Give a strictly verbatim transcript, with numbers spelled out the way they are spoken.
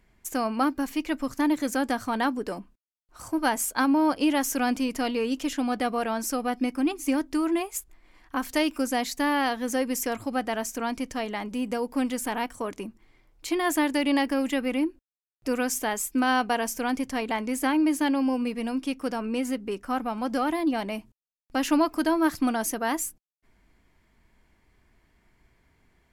سو من به فکر پختن غذا در خانه بودم. خوب است، اما این رستوران ایتالیایی که شما درباره آن صحبت میکنین زیاد دور نیست؟ هفته گذشته غذای بسیار خوب در رستوران تایلندی در کنج سرک خوردیم. چه نظر دارین اگه اوجا بریم؟ درست است. من به رستوران تایلندی زنگ میزنم و میبینم که کدام میز بیکار با ما دارن یا نه. با شما کدام وقت مناسب است؟